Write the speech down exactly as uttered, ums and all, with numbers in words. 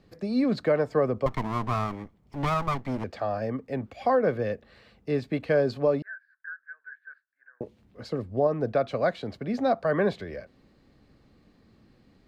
If the E U is going to throw the book at Orban, now might be the time. And part of it is because, well, yes, Geert Wilders just, you know, sort of won the Dutch elections, but he's not prime minister yet.